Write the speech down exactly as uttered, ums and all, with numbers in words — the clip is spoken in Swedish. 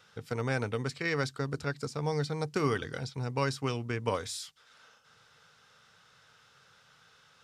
Fenomenen de beskriver skulle betraktas av många som naturliga, en sån här boys will be boys.